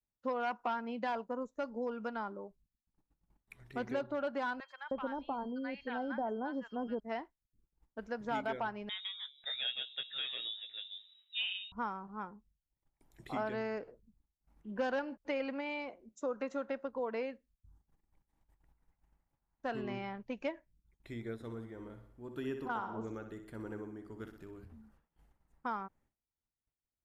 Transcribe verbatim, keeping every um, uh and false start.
थोड़ा पानी डालकर उसका घोल बना लो। ठीक है। मतलब थोड़ा ध्यान रखना, इतना पानी उतना पानी ही उतना ही डालना डालना जितना जितना जरूरत है, मतलब ठीक ज्यादा है। पानी नहीं। हाँ हाँ। ठीक और है। गरम तेल में छोटे छोटे पकोड़े तलने हम्म। हैं, ठीक है। ठीक है, समझ गया मैं। वो तो ये तो कर हाँ लूंगा, उस मैं देखा है मैंने मम्मी को करते हुए। हाँ